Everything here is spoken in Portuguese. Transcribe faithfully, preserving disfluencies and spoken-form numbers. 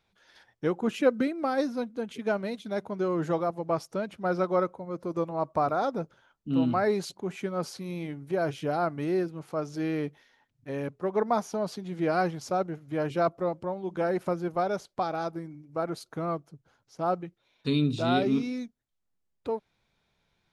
Eu curtia bem mais an- antigamente, né? Quando eu jogava bastante, mas agora, como eu tô dando uma parada, tô Hum, mais curtindo assim, viajar mesmo, fazer eh, programação assim de viagem, sabe? Viajar para para um lugar e fazer várias paradas em vários cantos, sabe? entendi. Hum, Daí